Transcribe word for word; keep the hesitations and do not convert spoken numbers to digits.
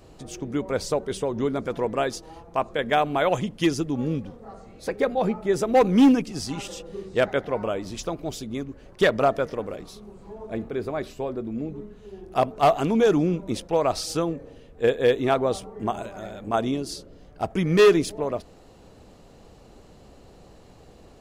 Descobriu pressar o pessoal de olho na Petrobras para pegar a maior riqueza do mundo. Isso aqui é a maior riqueza, a maior mina que existe é a Petrobras. Estão conseguindo quebrar a Petrobras, a empresa mais sólida do mundo, a, a, a número um em exploração é, é, em águas ma, marinhas, a primeira em exploração.